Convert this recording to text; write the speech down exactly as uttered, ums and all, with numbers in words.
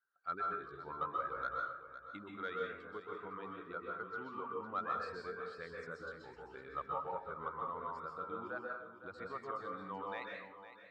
Alle prese con la guerra. In Ucraina, su questo commento di Aldo Cazzullo, un malessere senza risposte. La botta per la Madonna è stata dura, la situazione non è